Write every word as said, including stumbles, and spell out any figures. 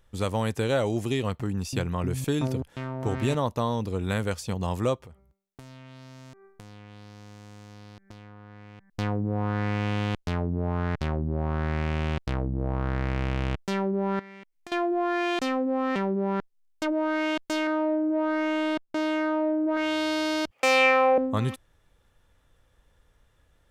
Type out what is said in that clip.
Nous avons intérêt à ouvrir un peu initialement le filtre pour bien entendre l'inversion d'enveloppe. En